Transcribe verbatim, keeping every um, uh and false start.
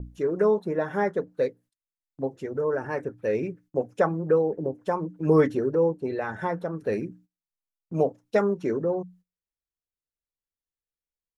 triệu đô thì là hai mươi tỷ, một triệu đô là hai mươi tỷ, một trăm đô, một trăm mười triệu đô thì là hai trăm tỷ, một trăm triệu đô